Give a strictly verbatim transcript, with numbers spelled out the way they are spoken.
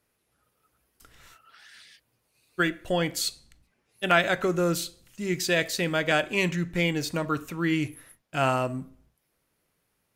Great points. And I echo those the exact same. I got Andrew Payne as number three. Um,